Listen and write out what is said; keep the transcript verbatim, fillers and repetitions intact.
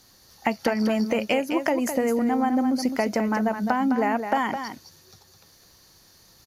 Actualmente es vocalista de una banda musical llamada Bangla Band.